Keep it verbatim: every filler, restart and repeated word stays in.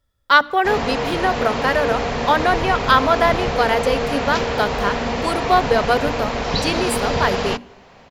ଆପଣ ବିଭିନ୍ନ ପ୍ରକାରର ଅନନ୍ୟ ଆମଦାନି କରାଯାଇଥିବା ତଥା ପୂର୍ବ ବ୍ୟବହୃତ ଜିନିଷ ପାଇବେ ।